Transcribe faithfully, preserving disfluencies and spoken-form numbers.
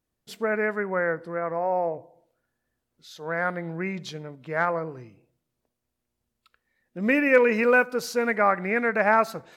spread everywhere throughout all the surrounding region of Galilee. Immediately he left the synagogue and he entered the house of